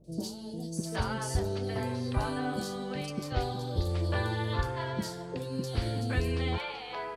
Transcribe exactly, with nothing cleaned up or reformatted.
Silent and following souls that remain.